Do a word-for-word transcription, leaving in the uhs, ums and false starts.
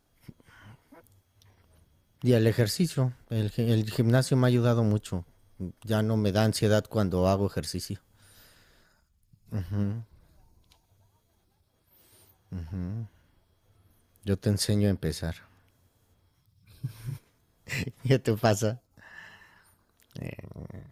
Y el ejercicio, el, gi- el gimnasio me ha ayudado mucho. Ya no me da ansiedad cuando hago ejercicio. Ujú, ujú. Yo te enseño a empezar. ¿Qué te pasa?